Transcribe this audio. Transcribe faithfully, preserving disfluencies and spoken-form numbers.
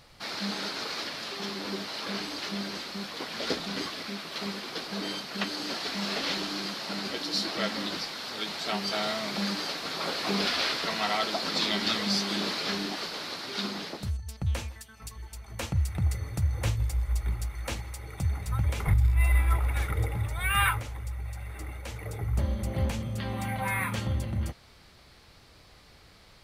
Queste super diciamo c'è un camarato, un cugino mio sì.